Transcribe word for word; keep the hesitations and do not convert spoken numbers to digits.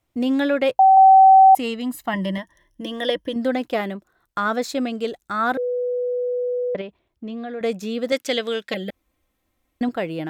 നിങ്ങളുടെ സേവിംഗ്സ് ഫണ്ടിന് നിങ്ങളെ പിന്തുണയ്ക്കാനും ആവശ്യമെങ്കിൽ ആറ് വരെ നിങ്ങളുടെ ജീവിതച്ചെലവുകൾക്കെല്ലാം കഴിയണം.